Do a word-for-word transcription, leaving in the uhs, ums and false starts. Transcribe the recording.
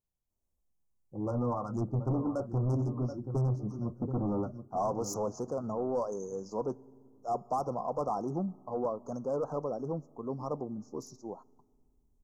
الله ينور عليك. انت ممكن بقى تكمل لي الجزء الثاني عشان اشوف افتكر ولا لا. اه بص، هو الفكره ان هو آه، ظابط بعد ما قبض عليهم، هو كان جاي يروح يقبض عليهم كلهم هربوا من فوق السطوح.